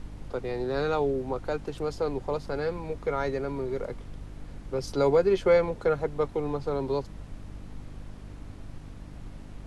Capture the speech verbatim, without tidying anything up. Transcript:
اكتر يعني، لان انا لو ما اكلتش مثلا وخلاص هنام ممكن عادي انام من غير اكل. بس لو بدري شويه ممكن احب اكل مثلا بطاطس